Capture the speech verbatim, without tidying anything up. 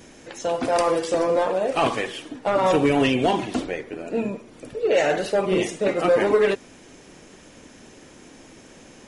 itself out on its own that way. Oh, okay. So, um, so we only need one piece of paper then? Yeah, just one piece yeah. of paper. Okay. But what we're going to